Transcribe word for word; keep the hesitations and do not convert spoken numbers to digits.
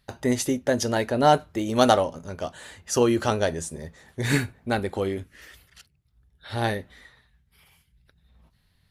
発展していったんじゃないかなって今なら、なんか、そういう考えですね。なんでこういう。はい。